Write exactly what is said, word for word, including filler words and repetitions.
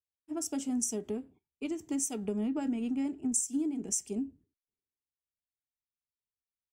I have a special inserter. It is placed subdermally by making an incision in the skin.